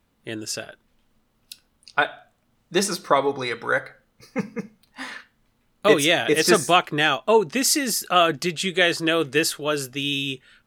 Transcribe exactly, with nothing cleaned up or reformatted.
in the set. I this is probably a brick. oh it's, yeah, it's, it's just... a buck now. Oh, this is. Uh, did you guys know this was the